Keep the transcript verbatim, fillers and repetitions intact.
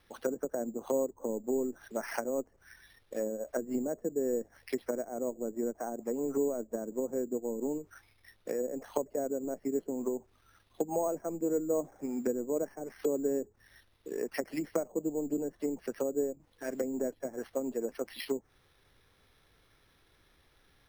مختلف قندهار، کابل و هرات عزیمت به کشور عراق و زیارت اربعین رو از درگاه دوقارون انتخاب کردن مسیرشون رو. خب ما الحمدلله به روال هر سال تکلیف بر خودمون دونستیم، ستاد اربعین در شهرستان جلساتش رو